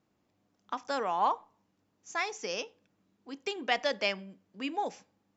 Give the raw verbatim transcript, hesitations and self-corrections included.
after all science say we think better than we move